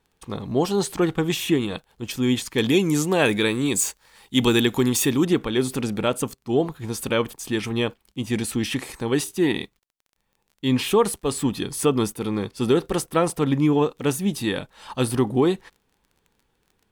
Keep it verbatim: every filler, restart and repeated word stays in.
Можно настроить оповещения, но человеческая лень не знает границ, ибо далеко не все люди полезут разбираться в том, как настраивать отслеживание интересующих их новостей. InShorts, по сути, с одной стороны, создает пространство ленивого развития, а с другой